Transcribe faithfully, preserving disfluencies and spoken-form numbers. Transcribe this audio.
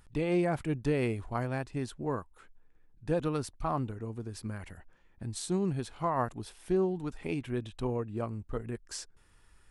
Day after day, while at his work, Daedalus pondered over this matter, and soon his heart was filled with hatred toward young Perdix.